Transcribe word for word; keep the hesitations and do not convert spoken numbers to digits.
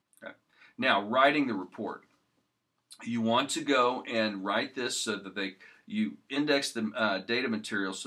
Okay. Now, writing the report. You want to go and write this so that they you index the uh, data materials